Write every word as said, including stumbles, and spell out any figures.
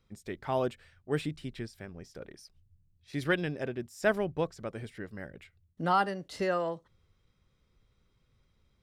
in State College, where she teaches family studies. She's written and edited several books about the history of marriage. Not until